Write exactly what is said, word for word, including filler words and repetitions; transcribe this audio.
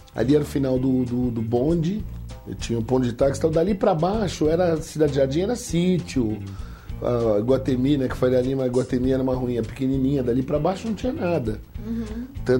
Ali era o final do, do, do bonde, eu tinha um ponto de táxi, então dali pra baixo era Cidade Jardim, era sítio, a Iguatemi, né, que Faria Lima, a Iguatemi era uma ruinha pequenininha, dali pra baixo não tinha nada. Uhum. Tanto